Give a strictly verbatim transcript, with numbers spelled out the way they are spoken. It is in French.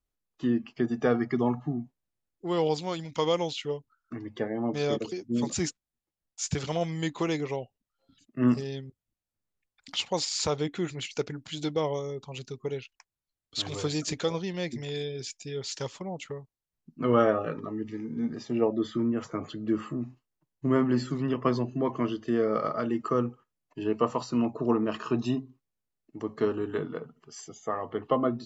qui, que t'étais avec eux dans le coup. Ouais, heureusement, ils m'ont pas balance, tu vois. Mais carrément, parce Mais que là, après, enfin, tu sais, c'était vraiment mes collègues, genre. hmm. Et je pense que c'est avec eux que je me suis tapé le plus de barres euh, quand j'étais au collège. Parce qu'on Ouais, faisait de ces conneries, mec, mais c'était euh, c'était affolant, tu vois. ouais, ouais, non, mais le- le- ce genre de souvenirs, c'était un truc de fou. Ou même les souvenirs, par exemple, moi, quand j'étais euh, à l'école, j'avais pas forcément cours le mercredi. Donc, euh, le- le- le- ça, ça rappelle pas mal de